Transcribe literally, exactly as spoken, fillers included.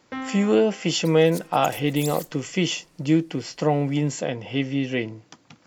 fewer fishermen are heading out to fish due to strong winds and heavy rain